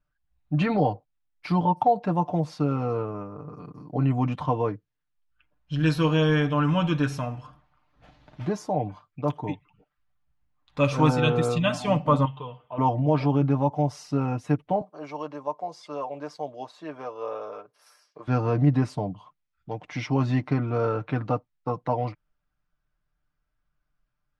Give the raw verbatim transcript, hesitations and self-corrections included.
Dis-moi, tu auras quand tes vacances euh, au niveau du travail? Je les aurai dans le mois de décembre. Décembre, Oui. d'accord. Tu as choisi la Euh, destination? Pas encore. alors moi j'aurai des vacances euh, septembre et j'aurai des vacances euh, en décembre aussi vers, euh, vers euh, mi-décembre. Donc tu choisis quelle, euh, quelle date t'a- t'arrange.